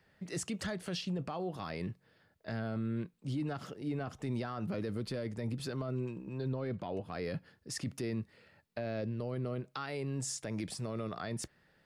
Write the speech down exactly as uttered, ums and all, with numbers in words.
Es gibt halt verschiedene Baureihen. Ähm, je nach, je nach den Jahren, weil der wird ja, dann gibt es immer eine neue Baureihe. Es gibt den äh, neun neun eins, dann gibt es neun neun eins